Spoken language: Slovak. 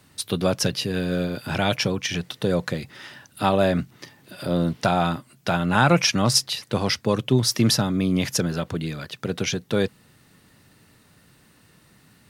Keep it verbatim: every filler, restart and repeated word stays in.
stodvadsať hráčov, čiže toto je OK. Ale tá, tá náročnosť toho športu, s tým sa my nechceme zapodievať, pretože to je